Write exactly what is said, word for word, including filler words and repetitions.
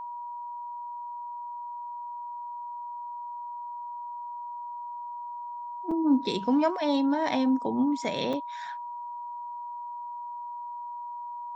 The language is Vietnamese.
Ừ, chị cũng giống em á, em cũng sẽ